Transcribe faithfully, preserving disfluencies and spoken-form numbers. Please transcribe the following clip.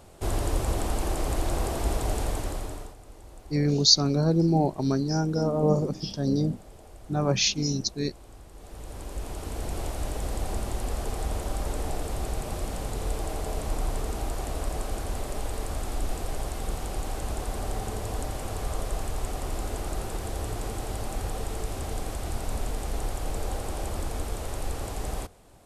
Ibi ngo usanga harimo amanyanga aba afitanye n'abashinzwe